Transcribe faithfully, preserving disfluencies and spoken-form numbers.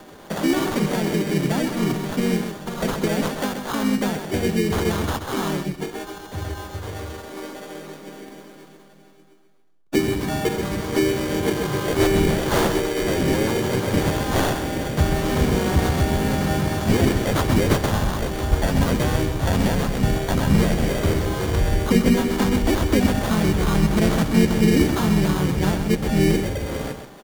Online,